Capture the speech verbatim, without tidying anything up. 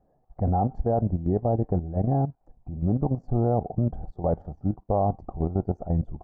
Genannt werden die jeweilige Länge, die Mündungshöhe und, soweit verfügbar, die Größe des Einzugs.